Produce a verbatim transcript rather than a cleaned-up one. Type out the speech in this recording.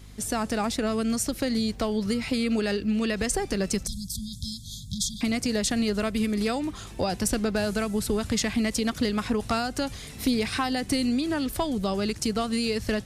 الساعة العاشرة والنصف لتوضيح الملابسات التي شاحنات إلى شن إضرابهم اليوم. وتسبب إضراب سواق شاحنات نقل المحروقات في حالة من الفوضى والاكتظاظ إثر